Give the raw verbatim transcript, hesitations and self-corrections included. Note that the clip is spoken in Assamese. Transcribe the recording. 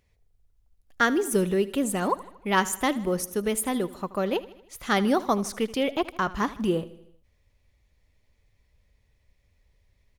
আমি য'লৈকে যাওঁ ৰাস্তাত বস্তু বেচা লোকসকলে স্থানীয় সংস্কৃতিৰ এক আভাস দিয়ে।